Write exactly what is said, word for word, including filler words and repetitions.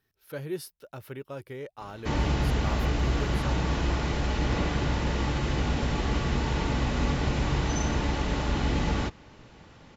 فہرست افریقہ کے عالمی ثقافتی ورثہ